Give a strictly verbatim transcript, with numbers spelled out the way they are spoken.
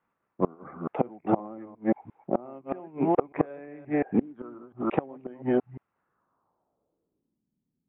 or total time? Uh, feeling okay. Knees are killing me.